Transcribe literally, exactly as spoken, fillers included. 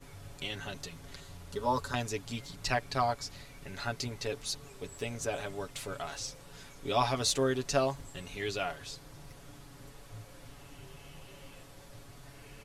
and hunting. Give all kinds of geeky tech talks and hunting tips with things that have worked for us. We all have a story to tell, and here's ours.